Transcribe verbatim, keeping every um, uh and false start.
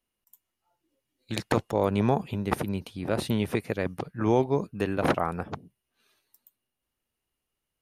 Il toponimo, in definitiva, significherebbe "luogo della frana".